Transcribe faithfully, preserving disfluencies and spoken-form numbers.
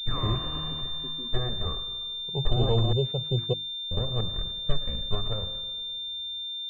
Ok, donc je vais chercher ça.